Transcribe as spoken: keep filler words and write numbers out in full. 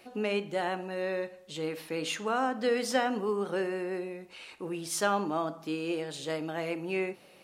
Mesdames, j'ai fait choix deux amoureux. Oui, sans mentir, j'aimerais mieux